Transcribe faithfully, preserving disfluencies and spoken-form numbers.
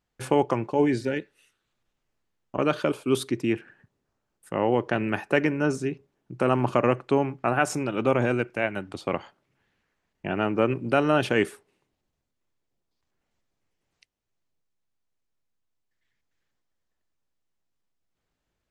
هو كان قوي ازاي؟ هو دخل فلوس كتير، فهو كان محتاج الناس دي. انت لما خرجتهم، انا حاسس ان الاداره هي اللي بتعند بصراحه. يعني أنا ده, ده اللي انا شايفه.